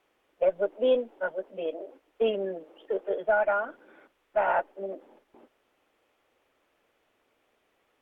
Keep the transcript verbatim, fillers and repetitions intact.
để vượt biên và vượt biển tìm sự tự do đó. Và